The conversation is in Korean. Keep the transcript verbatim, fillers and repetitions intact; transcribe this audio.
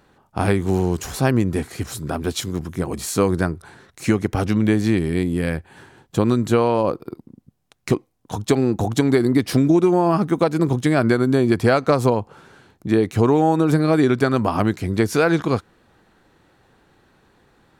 아이고 초삼인데 그게 무슨 남자친구 그게 어딨어. 그냥 귀엽게 봐주면 되지. 예, 저는 저 겨, 걱정 걱정되는 게 중고등학교까지는 걱정이 안 되는데 이제 대학 가서 이제 결혼을 생각하다 이럴 때는 마음이 굉장히 쓰라릴 것 같.